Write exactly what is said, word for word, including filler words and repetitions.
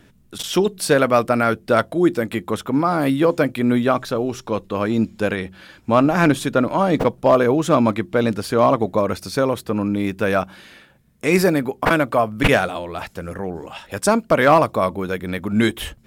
Sut selvältä näyttää kuitenkin, koska mä en jotenkin nyt jaksa uskoa tuohon Interiin. Mä oon nähnyt sitä nyt aika paljon, useammankin pelin tässä jo alkukaudesta selostanut niitä ja ei se niinku ainakaan vielä ole lähtenyt rullaan. Ja tsemppäri alkaa kuitenkin niinku nyt.